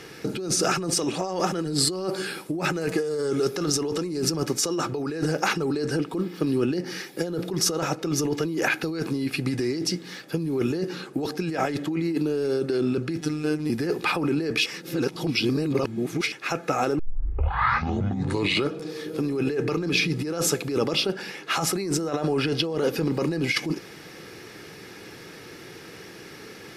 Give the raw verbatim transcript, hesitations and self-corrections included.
احنا نصلحوها واحنا نهزها، واحنا التلفزه الوطنيه زي ما تتصلح باولادها، احنا اولادها الكل فهمني ولا؟ انا بكل صراحه التلفزه الوطنيه احتوتني في بداياتي فهمني ولا؟ وقت اللي عيطوا لي لبيت النداء وبحول الله باش ما تخمش جمال ما نوقفوش حتى على ضجه فهمني ولا؟ برنامج فيه دراسه كبيره برشا، حاصرين زاد على موجات جوهره اف ام. البرنامج باش يكون